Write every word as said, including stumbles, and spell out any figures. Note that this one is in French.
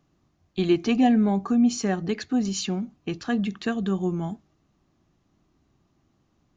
Il est également commissaire d'exposition et traducteur de romans.